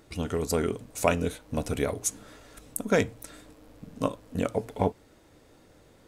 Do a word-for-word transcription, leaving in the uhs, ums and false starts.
różnego rodzaju fajnych materiałów. Ok, no nie op, op.